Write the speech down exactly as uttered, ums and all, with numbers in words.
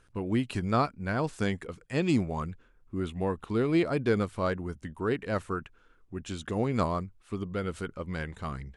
but we cannot now think of anyone who is more clearly identified with the great effort which is going on for the benefit of mankind.